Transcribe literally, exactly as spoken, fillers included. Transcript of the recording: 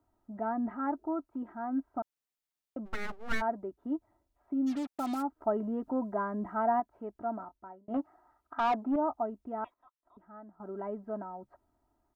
गान्धारको चिहान बागुवारदेखि सिन्धुसम्म फैलिएको गान्धारा क्षेत्रमा पाइने आद्य ऐतिहासिक चिहानहरूलाई जनाउँछ।